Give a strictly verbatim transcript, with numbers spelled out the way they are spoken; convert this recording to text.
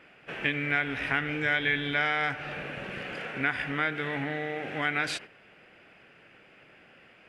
إن الحمد لله نحمده ونستعينه